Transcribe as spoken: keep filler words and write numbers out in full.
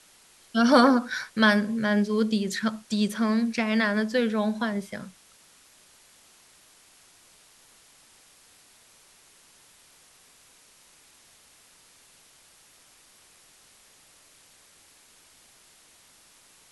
然后满满足底层底层宅男的最终幻想。